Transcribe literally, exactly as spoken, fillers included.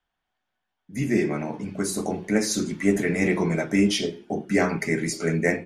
Vivevano in questo complesso di pietre nere come la pece o bianche e risplendenti